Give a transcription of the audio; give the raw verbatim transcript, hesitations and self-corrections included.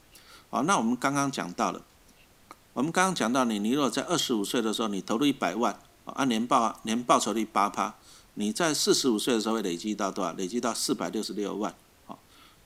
好，那我们刚刚讲到了，我们刚刚讲到你，你如果在二十五岁的时候你投入一百万，按年报年报酬率 百分之八， 你在四十五岁的时候会累积到多少？累积到四百六十六万。